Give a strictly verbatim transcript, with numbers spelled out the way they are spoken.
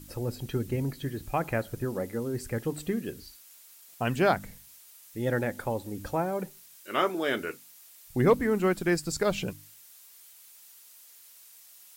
to listen to a Gaming Stooges podcast with your regularly scheduled Stooges. I'm Jack. The internet calls me Cloud. And I'm Landon. We hope you enjoyed today's discussion.